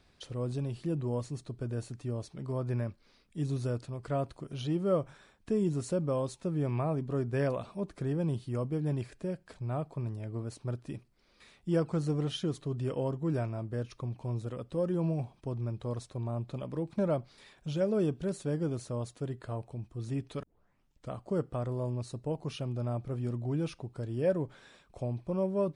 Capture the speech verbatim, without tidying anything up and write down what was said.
rođen je hiljadu osamsto pedeset osme. godine. Izuzetno kratko je živeo, te je iza sebe ostavio mali broj dela, otkrivenih i objavljenih tek nakon njegove smrti. Iako je završio studije orgulja na Bečkom konzervatorijumu pod mentorstvom Antona Brucknera, želeo je pre svega da se ostvari kao kompozitor. Tako je paralelno sa pokušajem da napravi orguljašku karijeru komponovao